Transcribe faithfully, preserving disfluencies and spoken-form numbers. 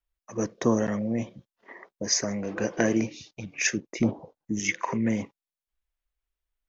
abatoranywe wasangaga ari incuti zikomeye